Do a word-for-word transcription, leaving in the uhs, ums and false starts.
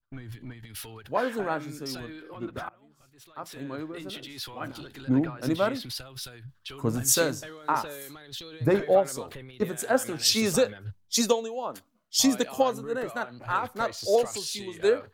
moving moving forward. Why doesn't Rashi um, say so on the panel, I'd just like to introduce one. Let the guys introduce themselves. So because it says Af. They also, if it's Esther, she is it. She's the only one. She's the cause of the name. It's not Af. Not also she was there.